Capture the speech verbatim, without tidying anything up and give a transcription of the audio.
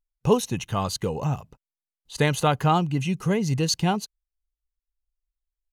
Postage costs go up. Stamps dot com gives you crazy discounts